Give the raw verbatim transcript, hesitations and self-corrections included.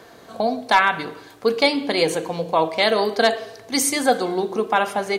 contábil, porque a empresa, como qualquer outra, precisa do lucro para fazer